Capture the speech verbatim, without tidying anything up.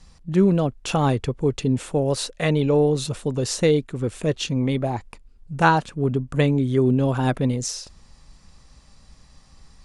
Do not try to put in force any laws for the sake of fetching me back. That would bring you no happiness.